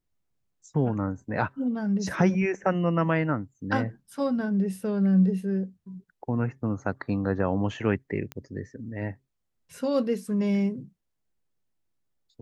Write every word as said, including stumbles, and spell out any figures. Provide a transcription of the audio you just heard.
そうなんですね。あ、そうなんですよ。俳優さんの名前なんですあ、ね。そうなんです、そうなんです。この人の作品がじゃあ面白いっていうことですよね。そうですね。